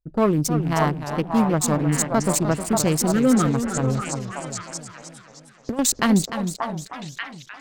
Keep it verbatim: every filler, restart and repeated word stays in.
Collinsin hää ja kihlasormus katosivat kyseisellä lomamatkalla. Los Angeles.